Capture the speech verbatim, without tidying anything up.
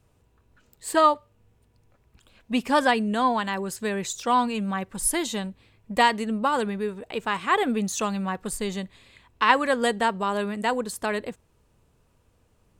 So, because I know and I was very strong in my position, that didn't bother me. But if I hadn't been strong in my position, I would have let that bother me. That would have started. If